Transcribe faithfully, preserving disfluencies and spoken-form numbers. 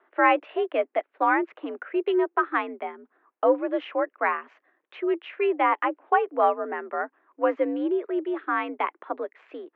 For I take it that Florence came creeping up behind them, over the short grass, to a tree that I quite well remember was immediately behind that public seat